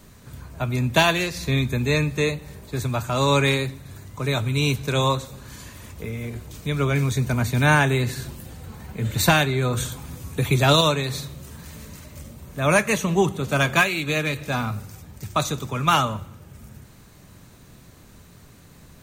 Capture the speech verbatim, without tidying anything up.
ambientales, señor Intendente, señores embajadores, colegas ministros, eh, miembros de organismos internacionales, empresarios, legisladores. La verdad que es un gusto estar acá y ver este espacio autocolmado.